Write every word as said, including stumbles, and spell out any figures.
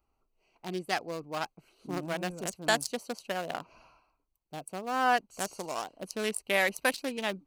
And is that worldwide? worldwide? No, that's, just, that's just Australia. That's a lot. That's a lot. It's really scary, especially, you know,